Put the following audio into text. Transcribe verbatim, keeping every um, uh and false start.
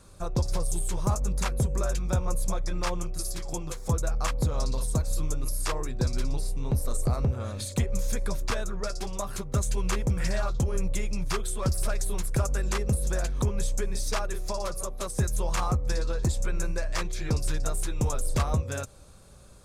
Doch versuchst so hart im Takt zu bleiben, wenn man's mal genau nimmt, ist die Runde voll der Upturn. Doch sag zumindest sorry, denn wir mussten uns das anhören. Ich geb 'n Fick auf Battle Rap und mache das nur nebenher. Du hingegen wirkst so, als zeigst du uns grad dein Lebenswerk. Und ich bin nicht H D V, als ob das jetzt so hart wäre. Ich bin in der Entry und seh das hier nur als Warmwert.